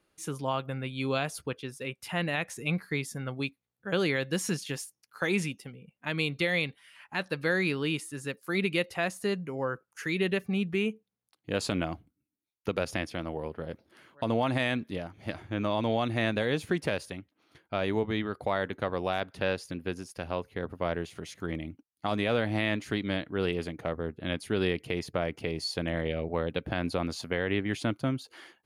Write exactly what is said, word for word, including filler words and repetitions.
cases logged in the U S, which is a ten x increase in the week earlier. This is just crazy to me. I mean, Darian, at the very least, is it free to get tested or treated if need be? Yes and no. The best answer in the world, right? right. On the one hand, yeah, yeah. And on the one hand, there is free testing. Uh, you will be required to cover lab tests and visits to healthcare providers for screening. On the other hand, treatment really isn't covered, and it's really a case-by-case scenario where it depends on the severity of your symptoms